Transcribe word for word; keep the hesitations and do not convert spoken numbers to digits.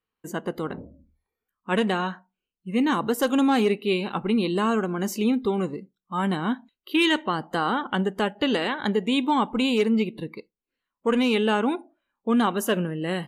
சத்தத்தோட. அடடா, இது என்ன அபசகுனமா இருக்கே அப்படின்னு எல்லாரோட மனசுலயும் தோணுது. ஆனா கீழே பார்த்தா அந்த தட்டுல அந்த தீபம் அப்படியே எரிஞ்சுக்கிட்டு இருக்கு. உடனே எல்லாரும் ஒன்னும் அபசகுனம் இல்ல,